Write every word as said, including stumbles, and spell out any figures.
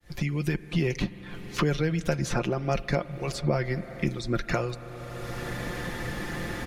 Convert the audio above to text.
El objetivo de Piëch fue revitalizar la marca Volkswagen en los mercados